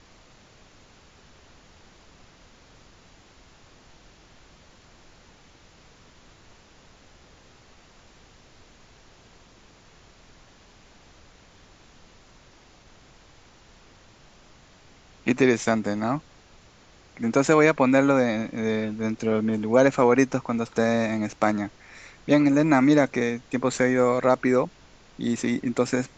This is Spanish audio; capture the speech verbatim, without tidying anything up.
Interesante, ¿no? Entonces voy a ponerlo de- de- dentro de mis lugares favoritos cuando esté en España. Bien, Elena, mira que el tiempo se ha ido rápido y sí, entonces